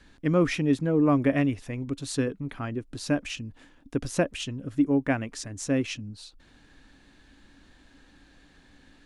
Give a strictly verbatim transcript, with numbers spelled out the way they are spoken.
Emotion is no longer anything but a certain kind of perception, the perception of the organic sensations.